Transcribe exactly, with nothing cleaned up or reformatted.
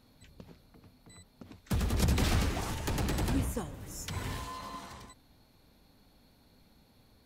Results.